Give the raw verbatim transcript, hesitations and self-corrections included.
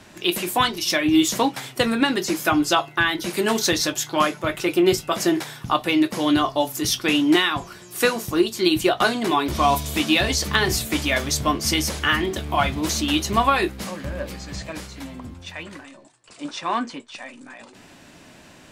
If you find the show useful, then remember to thumbs up, and you can also subscribe by clicking this button up in the corner of the screen now. Feel free to leave your own Minecraft videos as video responses, and I will see you tomorrow. Oh look, there's a skeleton in chainmail. Enchanted chainmail.